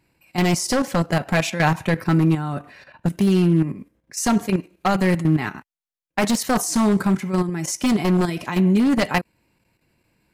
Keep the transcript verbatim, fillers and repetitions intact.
And I still felt that pressure after coming out of being something other than that. I just felt so uncomfortable in my skin. And like, I knew that I